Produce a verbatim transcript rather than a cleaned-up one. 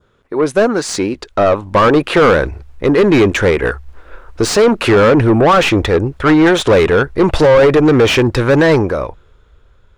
It was then the seat of Barney Curran, an Indian trader, the same Curran whom Washington, three years later, employed in the mission to Venango.